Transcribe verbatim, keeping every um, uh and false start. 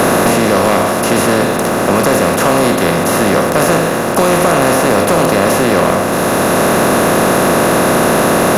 西的话，其实我们在讲创意点是有，但是规范还是有，重点还是有啊。